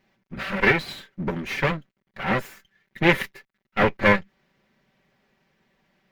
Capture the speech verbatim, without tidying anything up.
mharis, bownsio, dath, cnicht, alpe.